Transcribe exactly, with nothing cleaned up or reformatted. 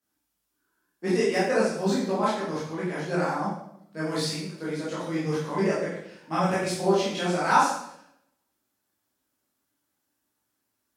Viete, ja teraz vozím Tomáška do školy každé ráno. To je môj syn, ktorý začal chodiť do školy a tak máme taký spoločný čas a raz